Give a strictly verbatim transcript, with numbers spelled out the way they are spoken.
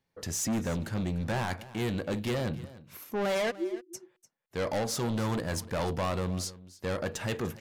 to see them coming back in again. Flares? They're also known as bell-bottoms. They're a type of